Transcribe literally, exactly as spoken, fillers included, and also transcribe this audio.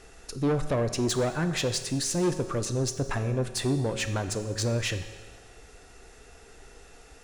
The authorities were anxious to save the prisoners the pain of too much mental exertion.